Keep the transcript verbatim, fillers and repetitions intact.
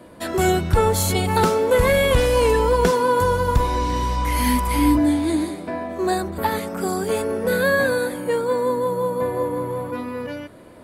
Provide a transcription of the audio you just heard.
물 곳이 없네요. 그대 내 맘 알고 있나요?